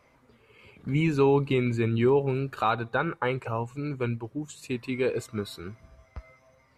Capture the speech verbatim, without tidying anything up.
Wieso gehen Senioren gerade dann einkaufen, wenn Berufstätige es müssen?